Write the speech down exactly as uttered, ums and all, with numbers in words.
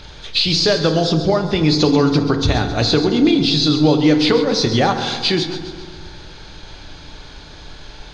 She said the most important thing is to learn to pretend. I said, what do you mean? She says, well, do you have children? I said, yeah. She was,